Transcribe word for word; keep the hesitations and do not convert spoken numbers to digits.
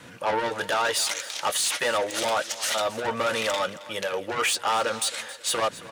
I'll roll the dice. I've spent a lot uh, more money on, you know, worse items, so I've